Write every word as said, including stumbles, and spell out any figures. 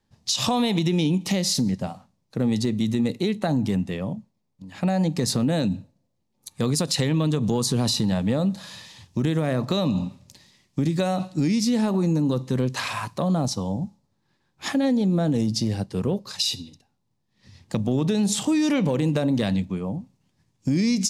처음에 믿음이 잉태했습니다. 그럼 이제 믿음의 일 단계인데요. 하나님께서는 여기서 제일 먼저 무엇을 하시냐면 우리로 하여금 우리가 의지하고 있는 것들을 다 떠나서 하나님만 의지하도록 하십니다. 그러니까 모든 소유를 버린다는 게 아니고요. 의지